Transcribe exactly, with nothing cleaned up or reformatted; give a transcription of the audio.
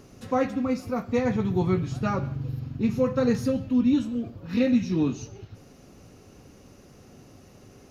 parte de uma estratégia do governo do Estado em fortalecer o turismo religioso.